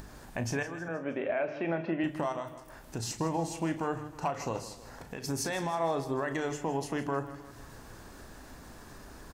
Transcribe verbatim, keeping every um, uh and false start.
And today we're going to review the As Seen on T V product, the Swivel Sweeper Touchless. It's the same model as the regular Swivel Sweeper,